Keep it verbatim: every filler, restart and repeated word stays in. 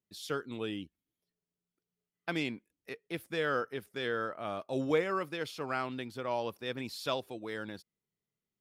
certainly, I mean, if they're if they're uh, aware of their surroundings at all, if they have any self-awareness,